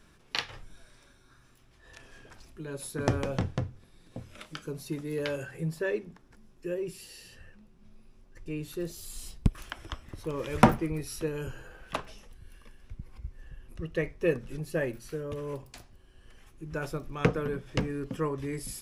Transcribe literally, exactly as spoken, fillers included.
Plus uh, you can see the uh, inside, guys, the cases. So everything is uh, protected inside, so it doesn't matter if you throw this